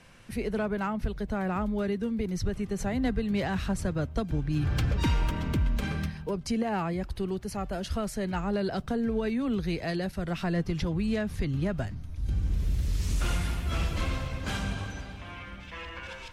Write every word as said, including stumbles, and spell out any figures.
في إضراب عام في القطاع العام وارد بنسبة تسعين بالمئة حسب الطبوبي. وابتلاع يقتل تسعة أشخاص على الأقل ويلغي آلاف الرحلات الجوية في اليابان.